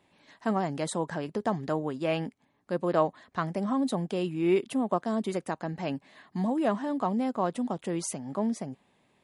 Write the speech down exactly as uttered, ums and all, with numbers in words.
香港人嘅訴求亦都得唔到回應。據報道，彭定康仲寄語中國國家主席習近平唔好讓香港呢一個中國最成功成